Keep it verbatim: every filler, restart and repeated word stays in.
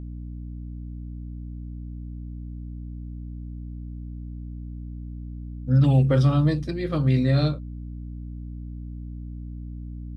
No, personalmente en mi familia